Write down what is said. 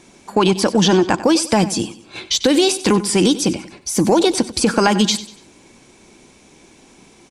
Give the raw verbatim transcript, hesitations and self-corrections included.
находится уже на такой стадии, что весь труд целителя сводится к психологическому